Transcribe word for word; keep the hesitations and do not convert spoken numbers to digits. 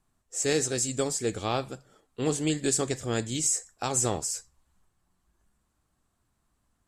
seize résidence Les Graves, onze mille deux cent quatre-vingt-dix Arzens